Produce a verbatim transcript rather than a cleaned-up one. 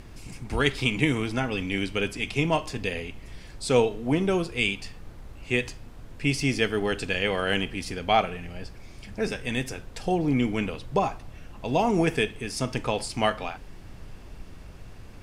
breaking news, not really news, but it's, it came out today. So Windows eight hit P Cs everywhere today, or any P C that bought it anyways. There's a, and it's a totally new Windows. But along with it is something called Smart Glass.